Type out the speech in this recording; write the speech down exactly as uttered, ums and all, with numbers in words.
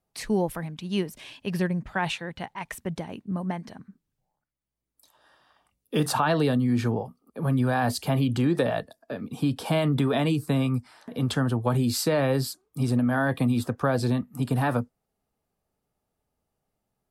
tool for him to use, exerting pressure to expedite momentum. It's highly unusual. When you ask, can he do that? I mean, he can do anything in terms of what he says. He's an American. He's the president. He can have a